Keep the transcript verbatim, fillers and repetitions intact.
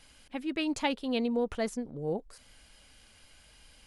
Have you been taking any more pleasant walks?